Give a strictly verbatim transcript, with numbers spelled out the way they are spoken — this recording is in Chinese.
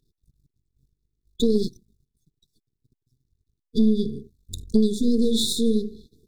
对，嗯，你说的是